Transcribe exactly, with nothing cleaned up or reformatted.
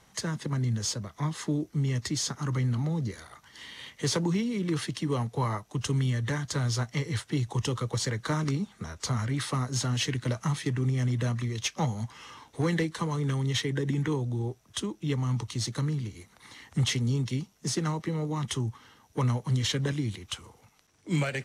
themanini na saba elfu mia tisa arobaini na moja. Hesabu hii iliyofikiwa kwa kutumia data za A F P kutoka kwa serikali na taarifa za shirika la afya duniani W H O huenda ikawa inaonyesha idadi ndogo tu ya maambukizi kamili. Nchi nyingi zinawapima watu wanaoonyesha dalili tu.